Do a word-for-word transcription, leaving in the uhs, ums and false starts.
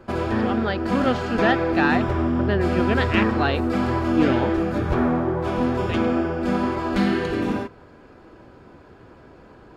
So I'm like, kudos to that guy. But then if you're gonna act like, you know, thank you.